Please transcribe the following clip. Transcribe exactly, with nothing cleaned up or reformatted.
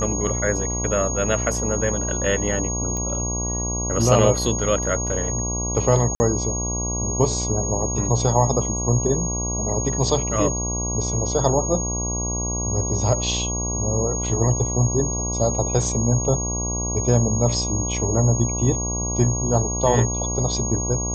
انهم بيقولوا حاجه زي كده، ده انا حاسس ان انا دايما قلقان يعني ف- بس لا انا لا، مبسوط دلوقتي اكتر يعني. انت فعلا كويس يعني. بص يعني لو هديك مم. نصيحة واحدة في الفرونت اند، انا هديك نصايح كتير، اه. بس النصيحة الواحدة ما تزهقش. لو في شغلانة الفرونت اند ساعات هتحس ان انت بتعمل نفس الشغلانة دي كتير، بت- يعني بتقعد مم. تحط نفس الديفات